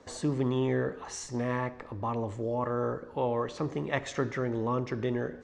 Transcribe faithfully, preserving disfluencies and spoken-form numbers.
a souvenir, a snack, a bottle of water, or something extra during lunch or dinner.